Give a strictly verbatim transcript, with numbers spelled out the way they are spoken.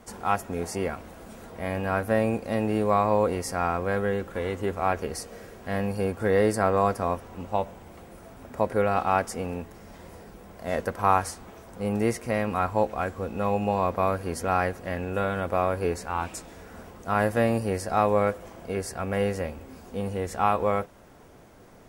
art museum. And I think Andy Warhol is a very creative artist, and he creates a lot of pop, popular art in at the past. In this camp, I hope I could know more about his life and learn about his art. I think his artwork is amazing. In his artwork,